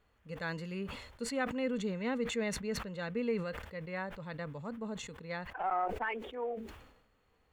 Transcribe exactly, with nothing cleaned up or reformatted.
ਗੀਤਾਂਜਲੀ, ਤੁਸੀਂ ਆਪਣੇ ਰੁਝੇਵਿਆਂ ਵਿੱਚੋਂ ਐਸ ਬੀ ਐਸ ਪੰਜਾਬੀ ਲਈ ਵਕਤ ਕੱਢਿਆ, ਤੁਹਾਡਾ ਬਹੁਤ ਬਹੁਤ ਸ਼ੁਕਰੀਆ। Thank you.